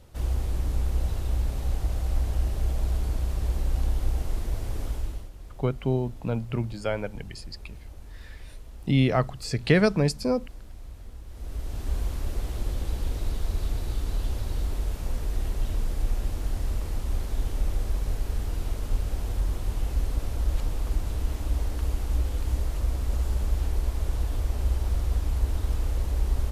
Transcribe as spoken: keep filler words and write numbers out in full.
Което, нали, друг дизайнер не би се изкефил. И ако ти се кефят, наистина,